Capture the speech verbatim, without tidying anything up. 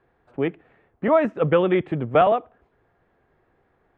week. B Y U's ability to develop